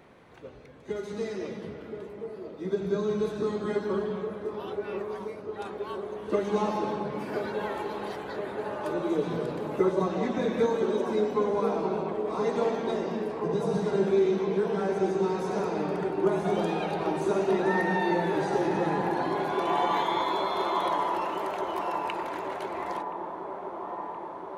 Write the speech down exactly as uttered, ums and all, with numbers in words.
Coach Stanley, you've been building this program for Coach Lofton. Coach Lofton, you've been building this team for a while. I don't think that this is going to be your guys' last time wrestling on Sunday night at the state tournament.